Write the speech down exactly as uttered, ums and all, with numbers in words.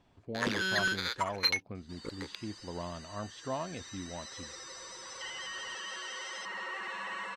Forum, we're talking in the car with Oakland's new police chief, LaRon Armstrong, if you want to